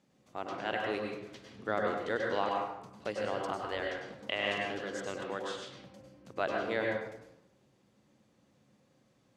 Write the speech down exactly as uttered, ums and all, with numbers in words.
automatically grab a dirt block, place it on top of there, and the redstone torch, a button here.